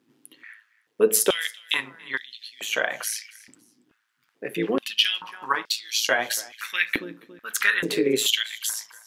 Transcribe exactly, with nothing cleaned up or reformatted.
Let's start in your E Q Stracks. If you want to jump right to your Stracks, click, let's get into these Stracks.